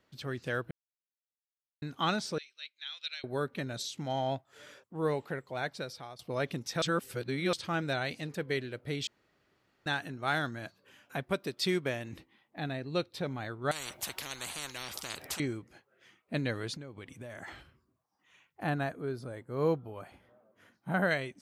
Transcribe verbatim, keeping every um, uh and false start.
therapist. And honestly, like now that I work in a small rural critical access hospital, I can tell you for the time that I intubated a patient in that environment, I put the tube in and I looked to my right to kind of hand off that tube, and there was nobody there. And I was like, oh boy. All right.